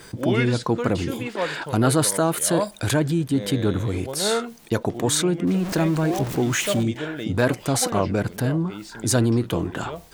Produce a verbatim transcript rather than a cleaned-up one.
půjde jako první a na zastávce řadí děti do dvojic. Jako poslední tramvaj opouští Berta s Albertem, za nimi Tonda.